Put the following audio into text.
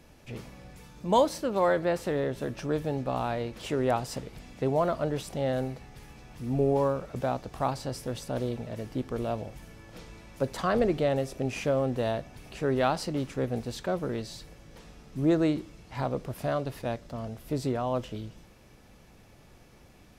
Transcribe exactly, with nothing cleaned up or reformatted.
Most of our investigators are driven by curiosity. They want to understand more about the process they're studying at a deeper level. But time and again, it's been shown that curiosity-driven discoveries really have a profound effect on physiology